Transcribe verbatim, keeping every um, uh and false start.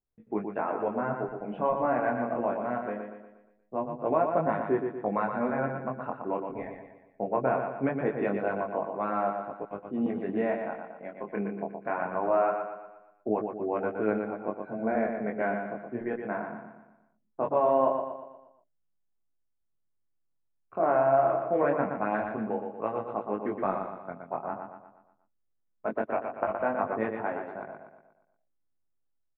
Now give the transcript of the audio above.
ญี่ปุ่นจ๋าโอบามาผมผมชอบมากนะมันอร่อยมากเลยแล้วแต่ว่าปัญหาคือผมมาครั้งแรกแล้วผมต้องขับรถไงผมก็แบบไม่เคยเตรียมใจมาก่อนว่าขับรถที่นี่มันจะแย่ขนาดไหนเนี่ยก็เป็นประสบการณ์แล้วว่าปวดหัวเหลือเกินขับรถครั้งแรกในการขับที่เวียดนามแล้วก็ขาพวงมาลัยฝั่งซ้ายคุณโบแล้วก็ขับรถอยู่ฝั่งฝั่งขวามันจะกลับกลับด้านกับประเทศไทยใช่